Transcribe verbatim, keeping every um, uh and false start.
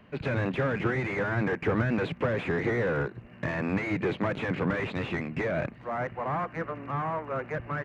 and George Reedy are under tremendous pressure here and need as much information as you can get. Right. Well, I'll give them, I'll uh, get my